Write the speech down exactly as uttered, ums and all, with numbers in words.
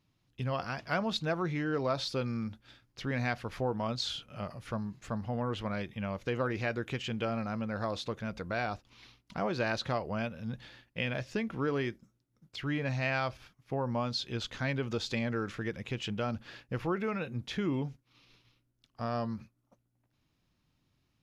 You know, I, I almost never hear less than three and a half or four months uh, from from homeowners when I, you know, if they've already had their kitchen done and I'm in their house looking at their bath, I always ask how it went. And and I think really three and a half, four months is kind of the standard for getting a kitchen done. If we're doing it in two, um,